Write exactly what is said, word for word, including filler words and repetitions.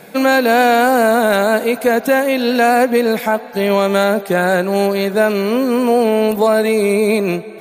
الملائكة إلا بالحق وما كانوا إذا منظرين